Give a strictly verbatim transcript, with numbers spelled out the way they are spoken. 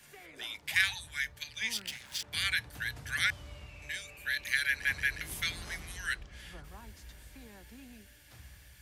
The Callaway police chief spotted Crit drive. Knew Crit had an, an, an, a felony warrant. The right to fear thee.